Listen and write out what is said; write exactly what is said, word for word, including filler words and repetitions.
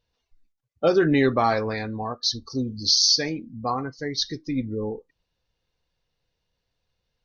Other nearby landmarks include the Saint Boniface Cathedral